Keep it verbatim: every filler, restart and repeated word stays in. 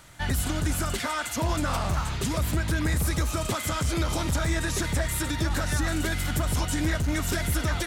Ist nur dieser Kartoner. Du hast mittelmäßige Flow-Passagen, noch unterirdische Texte, die du kaschieren willst mit was routinierten Geflexe. Doch